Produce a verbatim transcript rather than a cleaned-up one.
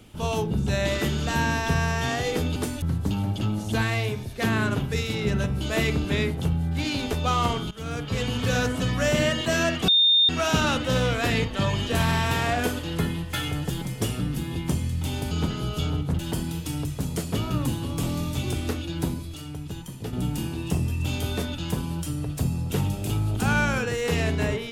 Folks alive, same kind of feeling make me keep on trucking. Just surrender, brother, ain't no jive. Early in the